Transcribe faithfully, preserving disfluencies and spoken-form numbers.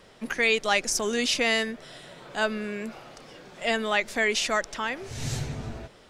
create like a solution um, in like very short time.